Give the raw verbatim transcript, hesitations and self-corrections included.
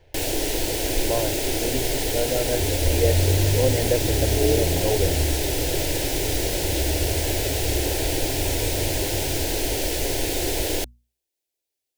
Come on, maybe no, no, no, yeah, you won't end up in the middle of nowhere.